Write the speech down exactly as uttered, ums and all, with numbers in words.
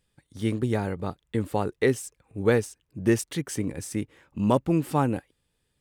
ꯌꯦꯡꯕ ꯌꯥꯔꯕ Imphal east west ꯗꯤꯁꯇ꯭ꯔꯤꯛꯁꯤꯡ ꯑꯁꯤ ꯃꯄꯨꯡ ꯐꯥꯅ